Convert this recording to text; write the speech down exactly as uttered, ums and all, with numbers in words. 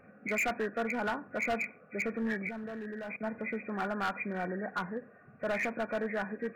जसा पेपर झाला तसाच जसं तुम्ही एक्झामला लिहिलेलं असणार तसेच तुम्हाला मार्क्स मिळालेले आहेत. तर अशा प्रकारे जे आहे ते